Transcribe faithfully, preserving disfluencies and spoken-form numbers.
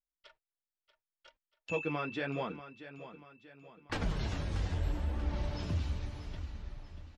Pokemon Gen one.